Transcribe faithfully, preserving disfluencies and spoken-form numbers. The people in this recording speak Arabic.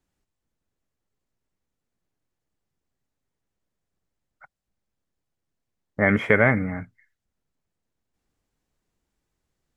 يعني مش يابان يعني.